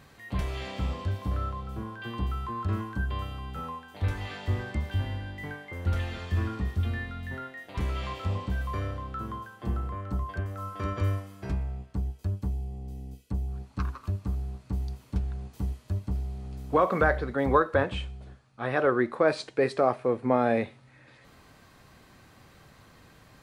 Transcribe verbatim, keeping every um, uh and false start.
Welcome back to the Green Workbench. I had a request based off of my